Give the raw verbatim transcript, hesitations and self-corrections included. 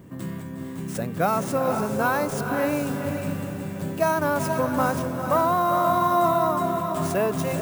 Sangossos and ice cream got us for much more, searching